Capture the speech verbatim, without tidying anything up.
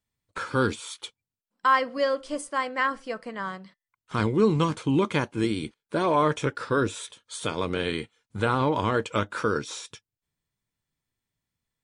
Cursed! I will kiss thy mouth, Iokanaan. I will not look at thee. Thou art accursed, Salome. Thou art accursed.